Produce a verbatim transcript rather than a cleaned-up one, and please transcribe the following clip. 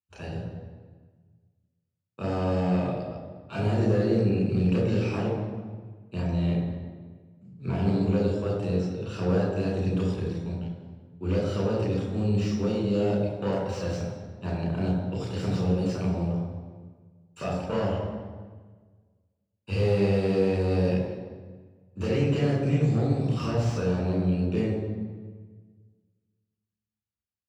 فاهم؟ فأنا عندي تقريبا من قبل الحرب، يعني مع إنهم ولاد إخواتي خواتي هذه بنت أختي بتكون، ولاد خواتي بتكون شوية كبار أساسا. يعني أنا أختي خمسة وأربعين سنة عمرها، فأكبر. آه، دارين كانت منهم خاصة يعني من بين.